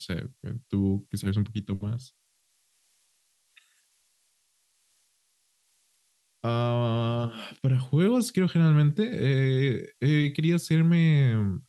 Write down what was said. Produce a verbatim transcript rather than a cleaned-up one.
sea, tú que sabes un poquito más. Ah, para juegos, creo generalmente eh, eh, quería hacerme.